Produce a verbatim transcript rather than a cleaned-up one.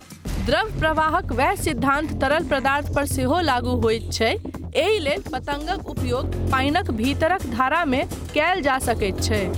द्रव प्रवाहक वैह सिद्धान्त तरल पदार्थ पर सेहो लागू होइत छै, एहि लेल पतंगक उपयोग पानिक भीतरक धारामे कयल जा सकैत छै।